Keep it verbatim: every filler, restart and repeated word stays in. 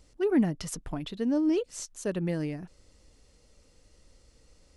"We were not disappointed in the least," said Amelia.